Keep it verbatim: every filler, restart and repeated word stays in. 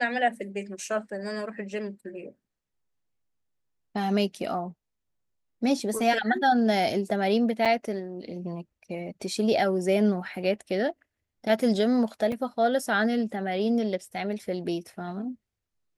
اعملها في البيت، مش شرط ان انا اروح الجيم كل يوم. فهماكي اه. ماشي، بس هي وكمان عامة التمارين بتاعت ال... انك تشيلي اوزان وحاجات كده بتاعت الجيم مختلفة خالص عن التمارين اللي بتتعمل في البيت، فاهمة؟